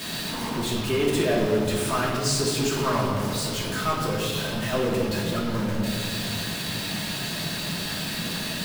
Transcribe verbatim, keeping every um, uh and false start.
which it gave to Edward to find his sister's crown of such accomplished and elegant young women.